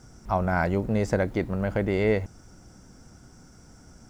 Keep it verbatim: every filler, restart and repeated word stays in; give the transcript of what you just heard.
เอาหนายุคนี้เศรษฐกิจมันไม่ค่อยดี